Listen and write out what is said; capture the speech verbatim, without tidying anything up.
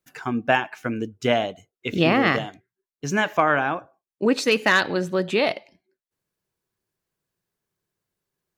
come back from the dead if yeah. you were them. Isn't that far out? Which they thought was legit.